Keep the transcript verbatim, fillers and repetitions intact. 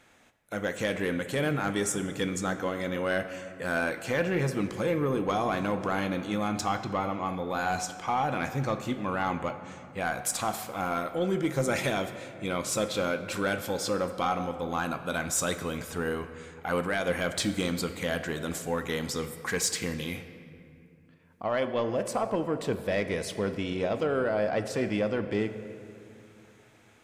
I've got Kadri and McKinnon. Obviously, McKinnon's not going anywhere. Uh, Kadri has been playing really well. I know Brian and Elon talked about him on the last pod, and I think I'll keep him around. But yeah, it's tough. Uh, only because I have, you know, such a dreadful sort of bottom of the lineup that I'm cycling through. I would rather have two games of Kadri than four games of Chris Tierney. All right, well, let's hop over to Vegas, where the other, I'd say the other big